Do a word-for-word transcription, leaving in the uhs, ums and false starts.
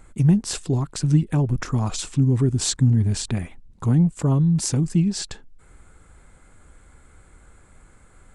Immense flocks of the albatross flew over the schooner this day, going from southeast